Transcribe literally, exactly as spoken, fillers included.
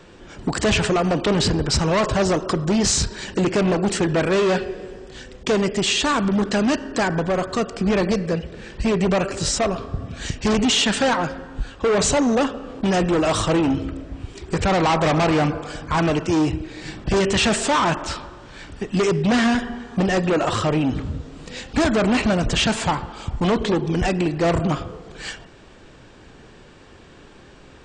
واكتشف الأنبا أنطونيوس أن بصلوات هذا القديس اللي كان موجود في البرية كانت الشعب متمتع ببركات كبيرة جدا. هي دي بركة الصلاة، هي دي الشفاعة. هو صلى من أجل الآخرين. يا ترى العذراء مريم عملت إيه؟ هي تشفعت لابنها من أجل الآخرين. نقدر نحن نتشفع ونطلب من أجل جارنا